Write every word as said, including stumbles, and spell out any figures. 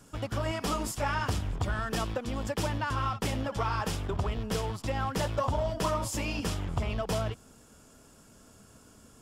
The clear blue sky, turn up the music when I hop in the ride. The windows down, let the whole world see. Ain't nobody